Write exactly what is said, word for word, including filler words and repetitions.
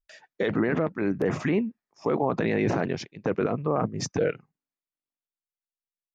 El primer papel de Flynn fue cuando tenía diez años, interpretando a Mr.